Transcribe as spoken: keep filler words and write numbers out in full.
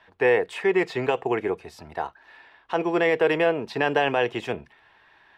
역대 최대 증가폭을 기록했습니다. 한국은행에 따르면 지난달 말 기준